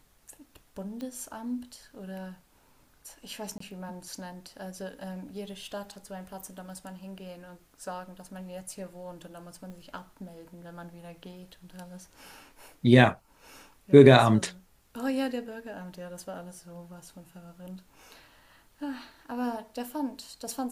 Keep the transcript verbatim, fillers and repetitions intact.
Bundesamt oder ich weiß nicht, wie man es nennt. Also ähm, jede Stadt hat so einen Platz und da muss man hingehen und sagen, dass man jetzt hier wohnt und da muss man sich abmelden, wenn man wieder geht und alles. Ja, Ja, Bürgeramt. so. Oh ja, der Bürgeramt, ja, das war alles sowas von verwirrend. Ah, Aber der fand, das fand